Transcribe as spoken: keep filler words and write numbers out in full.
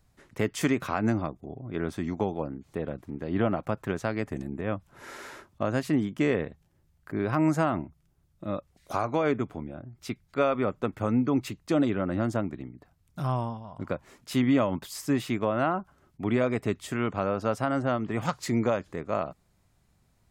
대출이 가능하고 예를 들어서 육억 원대라든가 이런 아파트를 사게 되는데요. 어, 사실 이게 그 항상 어, 과거에도 보면 집값이 어떤 변동 직전에 일어나는 현상들입니다. 어. 그러니까 집이 없으시거나 무리하게 대출을 받아서 사는 사람들이 확 증가할 때가